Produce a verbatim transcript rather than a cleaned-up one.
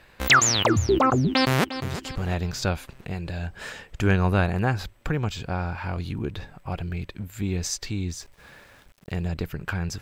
Just keep on adding stuff and uh, doing all that, and that's pretty much uh, how you would automate V S Ts and uh, different kinds of